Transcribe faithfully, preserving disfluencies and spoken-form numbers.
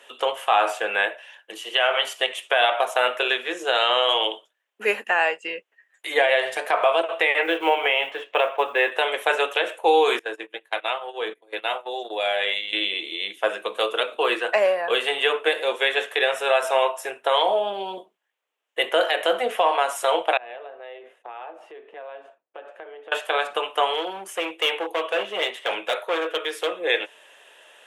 tão fácil, né? A gente geralmente tem que esperar passar na televisão. Verdade. E aí a gente acabava tendo os momentos para poder também fazer outras coisas, e brincar na rua, e correr na rua, e, e fazer qualquer outra coisa. É. Hoje em dia eu, eu vejo as crianças, elas são assim, tão... Tem t- é tanta informação para elas, né? E fácil, que elas praticamente, acho que elas estão tão sem tempo quanto a gente, que é muita coisa para absorver, né?